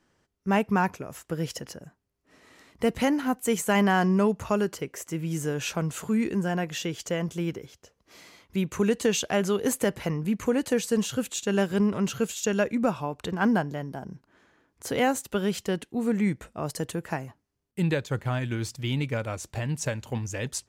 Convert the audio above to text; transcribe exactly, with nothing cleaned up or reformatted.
Mike Markloff berichtete: Der Pen hat sich seiner No-Politics-Devise schon früh in seiner Geschichte entledigt. Wie politisch also ist der Pen? Wie politisch sind Schriftstellerinnen und Schriftsteller überhaupt in anderen Ländern? Zuerst berichtet Uwe Lüb aus der Türkei. In der Türkei löst weniger das Pen-Zentrum selbst